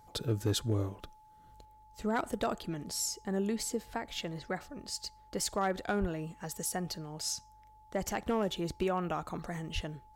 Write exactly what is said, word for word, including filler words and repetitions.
of this world. Throughout the documents, an elusive faction is referenced, described only as the Sentinels. Their technology is beyond our comprehension.